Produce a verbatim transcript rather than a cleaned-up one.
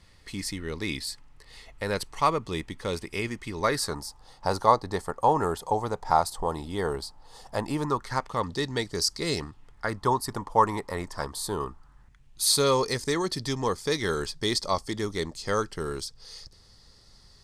P C release. And that's probably because the A V P license has gone to different owners over the past twenty years. And even though Capcom did make this game, I don't see them porting it anytime soon. So if they were to do more figures based off video game characters,